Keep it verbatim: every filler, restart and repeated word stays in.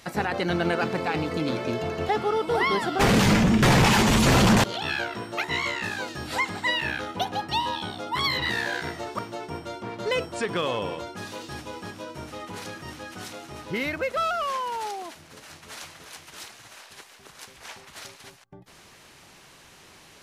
Sarate non dover rappettare i finiti. È corrotto, sembra... Let's go! Here we go!